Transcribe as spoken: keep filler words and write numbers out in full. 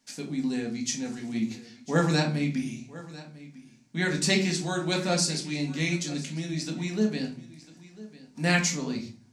that we live each and every week, wherever that may be. Wherever that may be. We are to take His Word with us as we engage in the communities that we live in, naturally,